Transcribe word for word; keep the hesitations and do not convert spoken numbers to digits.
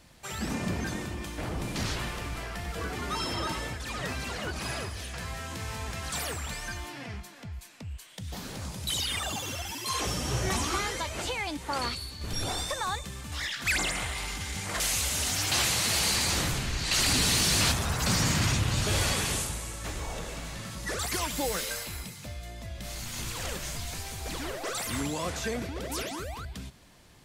For us. Come on! Go for it! You watching?